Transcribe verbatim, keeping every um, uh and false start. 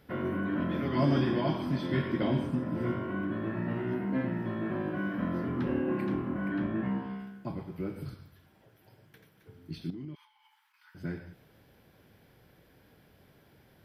Ich bin noch gar nicht wach, sie spielt die ganze Zeit so. Aber dann plötzlich ist der Nuno gesagt,